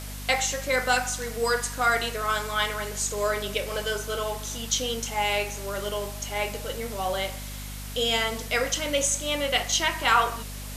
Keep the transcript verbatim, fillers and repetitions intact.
Extra Care Bucks rewards card either online or in the store, and you get one of those little keychain tags or a little tag to put in your wallet. And every time they scan it at checkout,